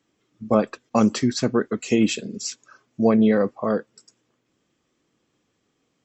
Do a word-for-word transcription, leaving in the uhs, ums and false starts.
But on two separate occasions, one year apart.